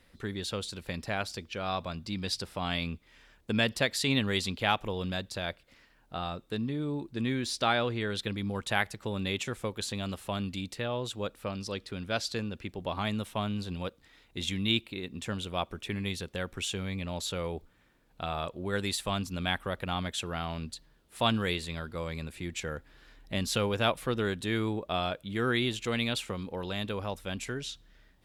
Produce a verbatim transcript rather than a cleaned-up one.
Previous host did a fantastic job on demystifying the medtech scene and raising capital in medtech. Uh, the new the new style here is going to be more tactical in nature, focusing on the fund details, what funds like to invest in, the people behind the funds, and what is unique in terms of opportunities that they're pursuing, and also uh, where these funds and the macroeconomics around fundraising are going in the future. And so without further ado, uh, Yuri is joining us from Orlando Health Ventures.